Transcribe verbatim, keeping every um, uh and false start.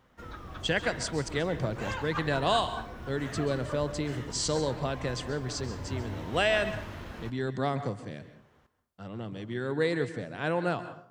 Check out the Sports Gambling Podcast, breaking down all thirty-two N F L teams with a solo podcast for every single team in the land. Maybe you're a Bronco fan. I don't know. Maybe you're a Raider fan. I don't know.